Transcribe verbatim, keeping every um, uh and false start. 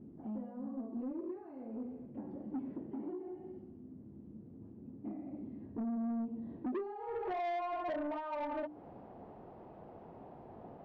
So hope you enjoy. Gotcha. Alright. Um,